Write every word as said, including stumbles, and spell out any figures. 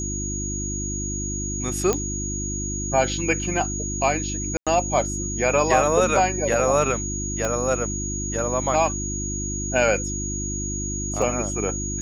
Nasıl? Karşındakine aynı şekilde ne yaparsın? Yaralandın, yaralarım, ben yaralarım. Yaralarım. Yaralarım. Yaralamak. Tamam. Evet. Sonra sıra.